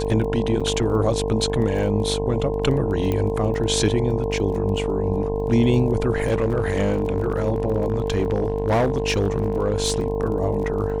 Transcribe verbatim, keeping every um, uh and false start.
in obedience to her husband's commands, went up to Marie and found her sitting in the children's room, leaning with her head on her hand and her elbow on the table, while the children were asleep around her.